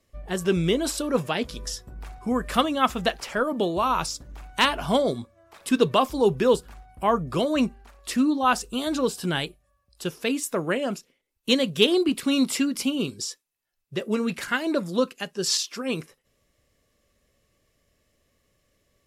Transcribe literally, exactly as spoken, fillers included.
as the Minnesota Vikings, who are coming off of that terrible loss at home to the Buffalo Bills, are going to Los Angeles tonight to face the Rams in a game between two teams that, when we kind of look at the strength